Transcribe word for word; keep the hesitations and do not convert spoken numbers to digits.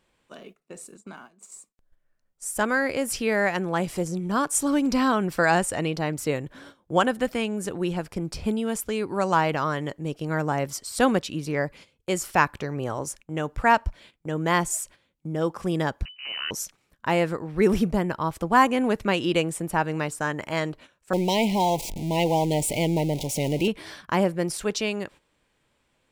Like, this is nuts. Summer is here and life is not slowing down for us anytime soon. One of the things we have continuously relied on making our lives so much easier is Factor meals. No prep, no mess, no cleanup meals. I have really been off the wagon with my eating since having my son, and for my health, my wellness, and my mental sanity, I have been switching